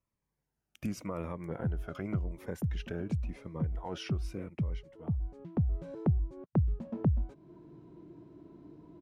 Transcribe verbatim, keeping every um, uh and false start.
Diesmal haben wir eine Verringerung festgestellt, die für meinen Ausschuss sehr enttäuschend war.